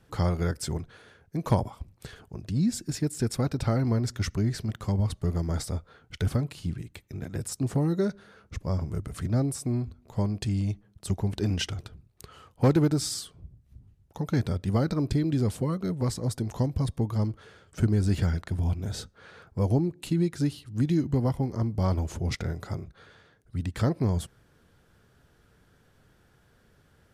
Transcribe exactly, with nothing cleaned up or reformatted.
Lokalredaktion in Korbach. Und dies ist jetzt der zweite Teil meines Gesprächs mit Korbachs Bürgermeister Stefan Kiewig. In der letzten Folge sprachen wir über Finanzen, Conti, Zukunft Innenstadt. Heute wird es konkreter. Die weiteren Themen dieser Folge, was aus dem Kompass-Programm für mehr Sicherheit geworden ist. Warum Kiewig sich Videoüberwachung am Bahnhof vorstellen kann. Wie die Krankenhaus